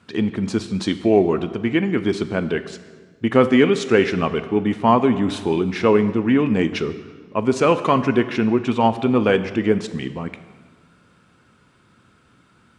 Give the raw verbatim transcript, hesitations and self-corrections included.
inconsistency forward at the beginning of this appendix, because the illustration of it will be farther useful in showing the real nature of the self-contradiction which is often alleged against me by